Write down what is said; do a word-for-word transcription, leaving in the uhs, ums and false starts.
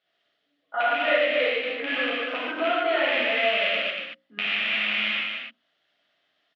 아 근데 이게 그 같은 또래인데 음.